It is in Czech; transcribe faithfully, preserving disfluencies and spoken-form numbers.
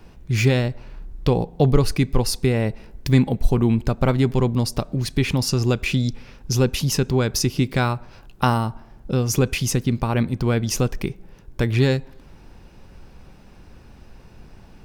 že to obrovsky prospěje tvým obchodům, ta pravděpodobnost, ta úspěšnost se zlepší, zlepší se tvoje psychika a zlepší se tím pádem i tvoje výsledky. Takže